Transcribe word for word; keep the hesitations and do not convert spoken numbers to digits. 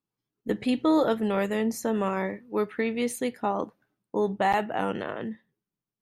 The people of northern Samar were previously called "Lbab Aonan".